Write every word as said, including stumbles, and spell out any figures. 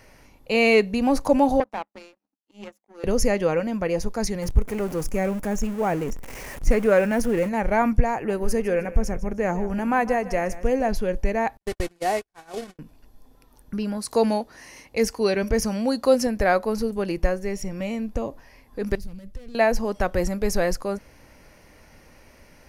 Eh, vimos cómo J P y Escudero se ayudaron en varias ocasiones porque los dos quedaron casi iguales. Se ayudaron a subir en la rampla, luego se ayudaron a pasar por debajo de una malla, ya después la suerte era dependida de cada uno. Vimos cómo Escudero empezó muy concentrado con sus bolitas de cemento, empezó a meterlas, J P se empezó a desconcentrar